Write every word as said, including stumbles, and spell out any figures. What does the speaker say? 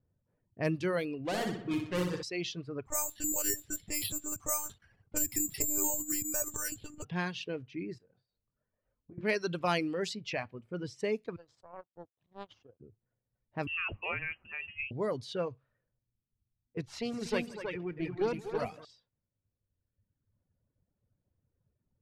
And during Lent, we say the Stations of the Cross. And what is the Stations of the Cross but a continual remembrance of the Passion of Jesus? We pray the Divine Mercy Chaplet for the sake of his sorrowful passion. Have the world. So it seems like it would be good for us